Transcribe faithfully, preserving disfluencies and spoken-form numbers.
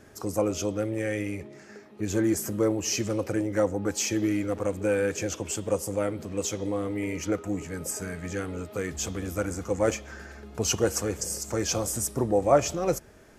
Wszystko zależy ode mnie i jeżeli byłem uczciwy na treningach wobec siebie i naprawdę ciężko przepracowałem, to dlaczego ma mi źle pójść, więc wiedziałem, że tutaj trzeba będzie zaryzykować, poszukać swojej, swojej szansy, spróbować, no ale